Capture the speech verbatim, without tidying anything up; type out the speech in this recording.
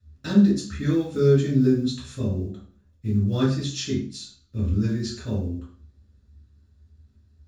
And its pure virgin limbs to fold in whitest sheets of lilies cold.